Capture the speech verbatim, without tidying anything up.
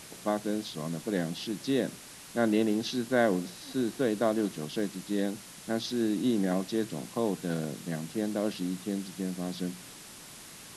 发生死亡的不良事件。那年龄是在五十四岁到六十九岁之间，那是疫苗接种后的两天到二十一天之间发生。